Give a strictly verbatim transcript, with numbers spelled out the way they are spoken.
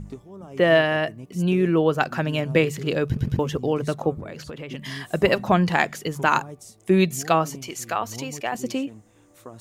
the new laws that are coming in basically open the door to all of the corporate exploitation. A bit of context is that food scarcity, scarcity, scarcity,